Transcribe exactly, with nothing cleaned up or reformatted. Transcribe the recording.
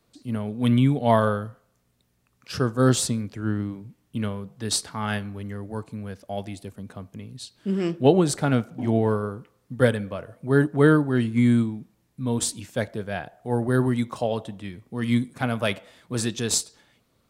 you know, when you are traversing through, you know, this time when you're working with all these different companies, mm-hmm. what was kind of your bread and butter? Where where were you most effective at, or where were you called to do? Were you kind of like, was it just